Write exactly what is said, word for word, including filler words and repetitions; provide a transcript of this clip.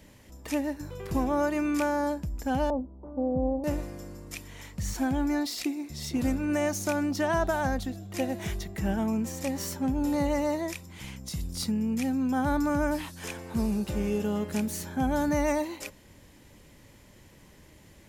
대버림마다 살면시 시린 내 손 잡아줄 때 차가운 세상에 지친 내 맘을 온기로 감싸네.